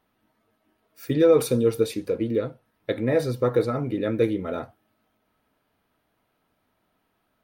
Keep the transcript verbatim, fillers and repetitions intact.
Filla dels senyors de Ciutadilla, Agnès es va casar amb Guillem de Guimerà.